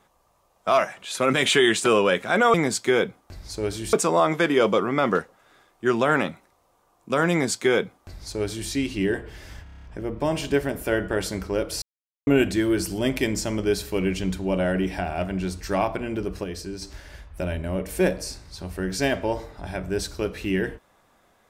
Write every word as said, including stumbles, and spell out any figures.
Alright, just want to make sure you're still awake. I know is good. So as you see, it's a long video, but remember, you're learning. Learning is good. So as you see here, I have a bunch of different third-person clips. What I'm going to do is link in some of this footage into what I already have and just drop it into the places that I know it fits. So for example, I have this clip here.